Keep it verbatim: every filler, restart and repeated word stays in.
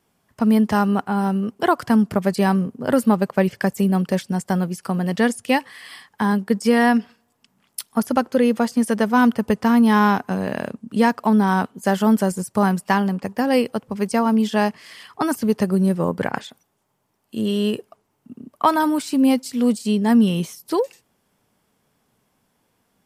Pamiętam, um, rok temu prowadziłam rozmowę kwalifikacyjną też na stanowisko menedżerskie, gdzie osoba, której właśnie zadawałam te pytania, jak ona zarządza zespołem zdalnym i tak dalej, odpowiedziała mi, że ona sobie tego nie wyobraża. I ona musi mieć ludzi na miejscu,